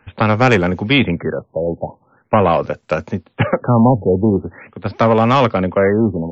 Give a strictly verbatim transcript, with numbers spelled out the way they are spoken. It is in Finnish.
aina välillä niin kuin biisinkirjoittajilta palautetta, että tämä on makea biisi, kun tässä tavallaan alkaa niin kuin ei ikinä.